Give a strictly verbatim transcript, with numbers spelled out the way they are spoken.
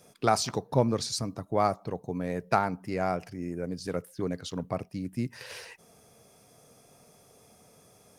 classico Commodore sessantaquattro, come tanti altri della mia generazione che sono partiti.